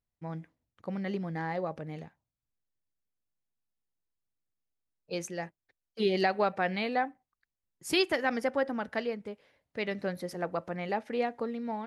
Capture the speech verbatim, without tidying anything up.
Limón, como una limonada de guapanela. Es la, sí, es la guapanela. Sí, ta- también se puede tomar caliente, pero entonces a la guapanela fría con limón